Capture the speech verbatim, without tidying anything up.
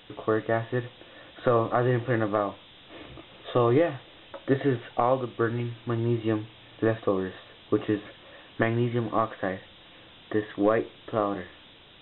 hydrochloric acid, so I didn't put in a valve. So yeah, this is all the burning magnesium leftovers, which is magnesium oxide, this white powder.